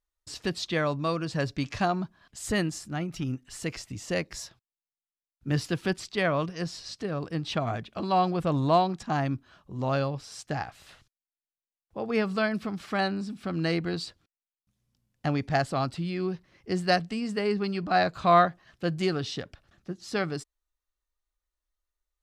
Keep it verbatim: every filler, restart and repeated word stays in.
Fitzgerald Motors has become since nineteen sixty-six. Mister Fitzgerald is still in charge, along with a long-time loyal staff. What we have learned from friends and from neighbors, and we pass on to you, is that these days when you buy a car, the dealership, the service,